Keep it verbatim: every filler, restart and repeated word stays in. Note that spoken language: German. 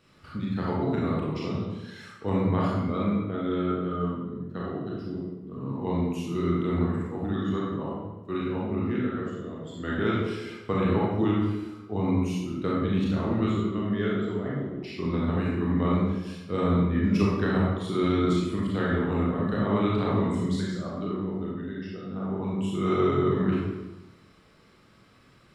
die Karaoke nach Deutschland und machten dann eine, ähm, Karaoke-Tour, ne? Und, äh, dann habe ich auch wieder gesagt: „Ja, würde ich auch moderieren.“ Da gab's sogar 'n bisschen mehr Geld. Fand ich auch cool. Und dann bin ich darüber so immer mehr so reingerutscht. Und dann habe ich irgendwann, äh, 'n Nebenjob gehabt, äh, dass ich fünf Tage die Woche in der Bank gearbeitet habe und fünf, sechs Abende irgendwo auf der Bühne gestanden habe und, äh, irgendwelche